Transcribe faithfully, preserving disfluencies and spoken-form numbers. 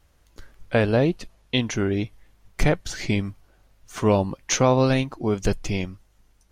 A late injury kept him from travelling with the team.